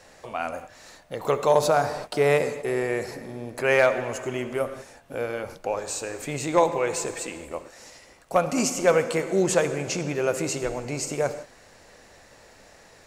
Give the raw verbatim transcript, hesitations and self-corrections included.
male. È qualcosa che eh, crea uno squilibrio, eh, può essere fisico, può essere psichico. Quantistica perché usa i principi della fisica quantistica.